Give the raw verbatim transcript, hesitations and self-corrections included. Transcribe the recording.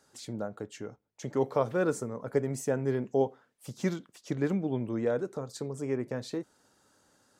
iletişimden kaçıyor. Çünkü o kahve arasının, akademisyenlerin, o fikir fikirlerin bulunduğu yerde tartışılması gereken şey